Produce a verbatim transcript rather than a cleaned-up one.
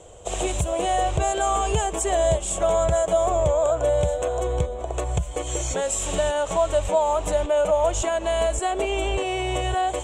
کی توی ولایتش را نداره، مثل خود فاطمه روشن زمین